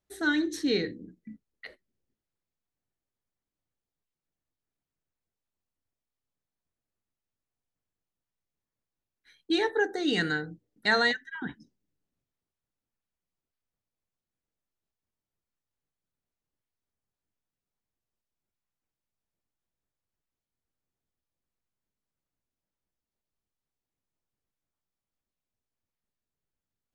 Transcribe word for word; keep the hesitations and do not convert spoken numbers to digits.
Interessante. E a proteína? Ela entra onde?